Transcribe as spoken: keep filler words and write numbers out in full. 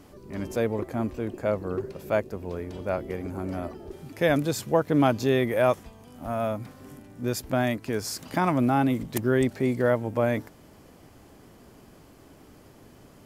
and it's able to come through cover effectively without getting hung up. Okay, I'm just working my jig out. Uh, this bank is kind of a ninety degree pea gravel bank.